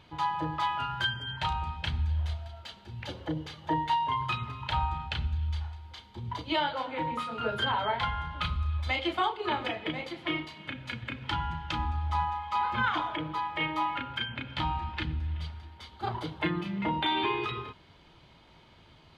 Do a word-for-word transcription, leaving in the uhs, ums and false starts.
Young gonna give me some good time, right? Make it funky now, baby. Make it funky. Come on. Come on.